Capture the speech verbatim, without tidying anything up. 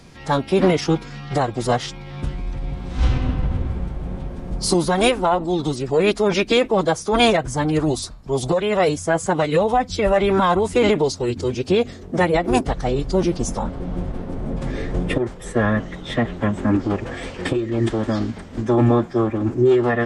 تنقیر نشد درگذشت. سӯзанӣ ва гулдузиҳои тоҷикӣ бо дастуни як зани рус, рӯзгори Раиса Савалиёва, чевари маъруфи либосҳои тоҷикӣ дар як минтақаи Тоҷикистон. чор писар, шаш фарзанд дорам, келин дорам, домод дорам, невара